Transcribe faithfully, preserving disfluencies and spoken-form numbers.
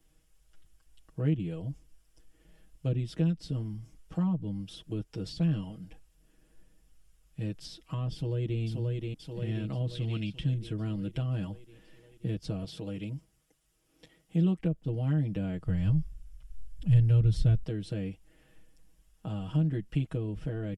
radio, but he's got some problems with the sound. It's oscillating, oscillating, oscillating and also when he tunes around the dial, it's oscillating. He looked up the wiring diagram and noticed that there's a, a one hundred picofarad